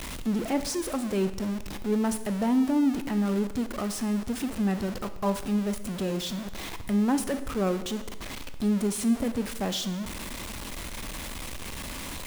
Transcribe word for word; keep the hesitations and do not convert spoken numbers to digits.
In the absence of data, we must abandon the analytic or scientific method of, of investigation and must approach it in the synthetic fashion.